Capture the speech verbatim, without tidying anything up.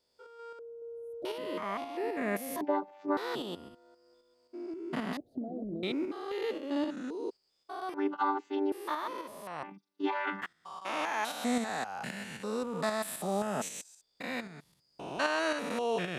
I heard about flying. That's my name. We've all seen you fly. Yeah. Uh, uh, uh, uh, uh,